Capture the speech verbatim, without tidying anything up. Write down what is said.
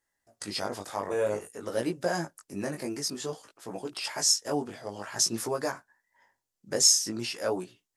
مش عارف أتحرّك. ياه! آآ الغريب بقى إن أنا كان جسمي سُخن، فما كنتش حاسس أوي بالحوار، حاسس إن في وجع، بس مش أوي.